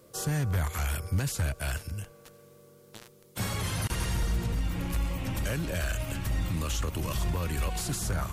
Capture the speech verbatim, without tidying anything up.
سابعة مساء. الآن نشرة أخبار رأس الساعة.